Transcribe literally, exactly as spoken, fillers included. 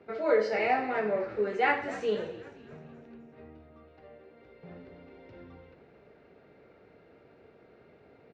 Reporter Cheyenne Wymore, who is at the scene.